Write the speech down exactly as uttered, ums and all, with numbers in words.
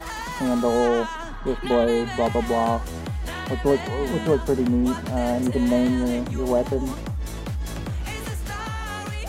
handle, this blade, blah blah blah, which look which look pretty neat. Uh, and you can name your, your weapon.